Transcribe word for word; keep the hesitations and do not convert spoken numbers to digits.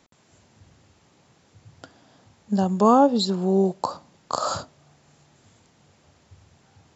добавь звук к